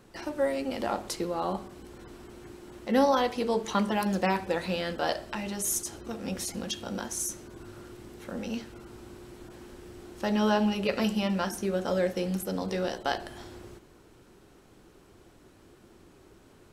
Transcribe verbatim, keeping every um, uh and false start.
covering it up too well. I know a lot of people pump it on the back of their hand, but I just, that makes too much of a mess for me. If I know that I'm going to get my hand messy with other things, then I'll do it, but